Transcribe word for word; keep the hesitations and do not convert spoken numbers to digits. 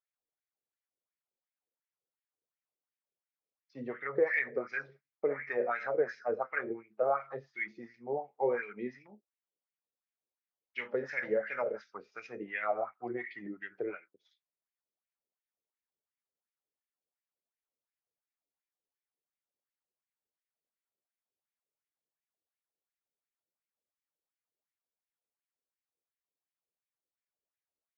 Sí, yo creo que entonces, frente a esa, res- a esa pregunta, estoicismo o hedonismo, yo pensaría que la respuesta sería un equilibrio entre las dos.